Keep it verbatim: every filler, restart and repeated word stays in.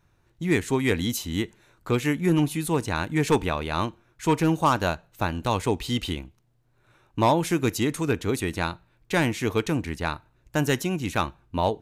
越说越离奇，可是越弄虚作假越受表扬，说真话的反倒受批评。毛是个杰出的哲学家、战士和政治家，但在经济上毛